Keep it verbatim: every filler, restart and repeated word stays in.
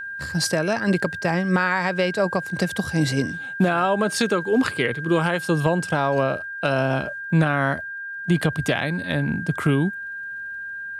gaan stellen aan die kapitein. Maar hij weet ook al, het heeft toch geen zin. Nou, maar het zit ook omgekeerd. Ik bedoel, hij heeft dat wantrouwen uh, naar die kapitein en de crew.